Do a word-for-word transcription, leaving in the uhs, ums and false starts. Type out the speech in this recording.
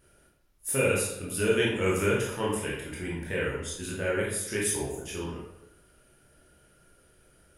First, observing overt conflict between parents is a direct stressor for children.